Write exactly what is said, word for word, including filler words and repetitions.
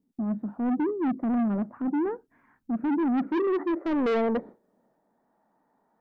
مع صحابي نتكلم على اصحابنا، المفروض المفروض نروح نصلي يعني، بس